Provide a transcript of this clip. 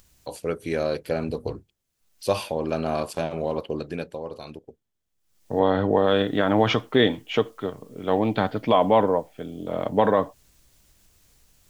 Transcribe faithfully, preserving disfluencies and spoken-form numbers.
افريقيا الكلام ده كله. صح ولا انا فاهم غلط ولا الدنيا اتطورت عندكم؟ هو هو يعني هو شقين شق. لو انت هتطلع بره في ال- بره